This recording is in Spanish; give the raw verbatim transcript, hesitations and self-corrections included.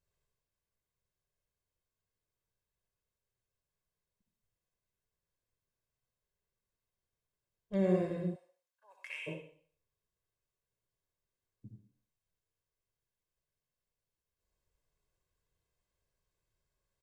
Mm, ok.